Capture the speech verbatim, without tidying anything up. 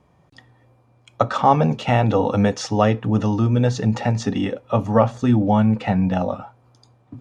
A common candle emits light with a luminous intensity of roughly one candela.